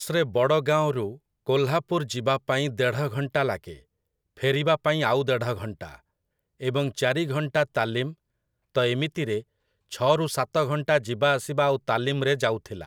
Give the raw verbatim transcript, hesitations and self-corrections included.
ରେ ବଡ଼ଗାଓଁରୁ କୋହ୍ଲାପୁର ଯିବା ପାଇଁ ଦେଢ଼ଘଣ୍ଟା ଲାଗେ, ଫେରିବା ପାଇଁ ଆଉ ଦେଢ଼ଘଣ୍ଟା, ଏବଂ ଚାରି ଘଣ୍ଟା ତାଲିମ, ତ ଏମିତିରେ ଛଅରୁ ସାତ ଘଣ୍ଟା ଯିବାଆସିବା ଆଉ ତାଲିମରେ ଯାଉଥିଲା ।